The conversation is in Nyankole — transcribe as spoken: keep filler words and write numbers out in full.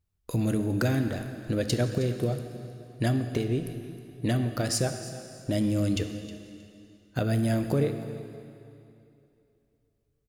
Omuri Buganda nibakira kwetwa Namutebi, Namukasa na Nyonjo. Abanyankore